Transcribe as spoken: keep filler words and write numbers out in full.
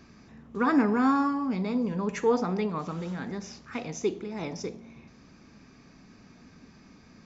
run around and then you know throw something or something lah just hide and seek play hide and seek